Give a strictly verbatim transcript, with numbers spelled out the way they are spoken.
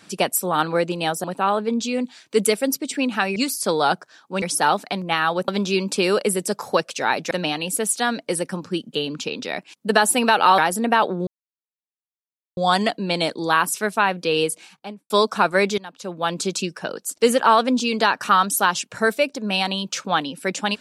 to get salon-worthy nails with Olive and June. The difference between how you used to look when yourself and now with Olive and June two is it's a quick dry. The Mani system is a complete game changer. The best thing about Olive dries in about one minute, lasts for five days, and full coverage in up to one to two coats. Visit olive and june dot com slash perfect mani twenty for twenty